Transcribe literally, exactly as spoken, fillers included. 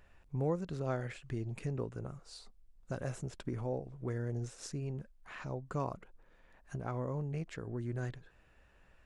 More the desire should be enkindled in us, that essence to behold, wherein is seen how God and our own nature were united.